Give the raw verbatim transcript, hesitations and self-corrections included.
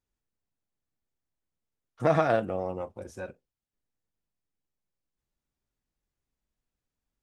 No, no puede ser.